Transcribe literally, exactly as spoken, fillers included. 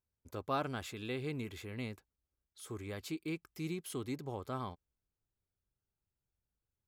शांतपार नाशिल्ले हे निर्शेणेंत सुर्याची एक तिरीप सोदीत भोंवतां हांव.